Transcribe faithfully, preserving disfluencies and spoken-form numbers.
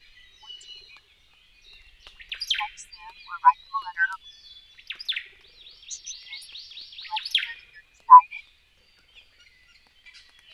Text them or write them a letter. Let them know that you're excited.